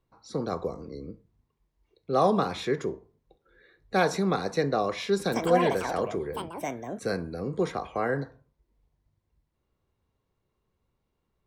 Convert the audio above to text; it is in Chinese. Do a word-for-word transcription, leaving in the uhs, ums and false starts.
送到广宁。老马识主，大青马见到失散多日的小主人，怎能怎能不耍花呢？